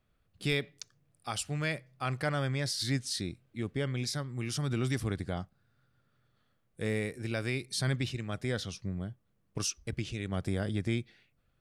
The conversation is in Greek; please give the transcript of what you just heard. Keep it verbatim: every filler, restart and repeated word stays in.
Και ας πούμε, αν κάναμε μια συζήτηση η οποία μιλήσαμε, μιλούσαμε εντελώς διαφορετικά, ε, δηλαδή σαν επιχειρηματίας, ας πούμε, προς επιχειρηματία, γιατί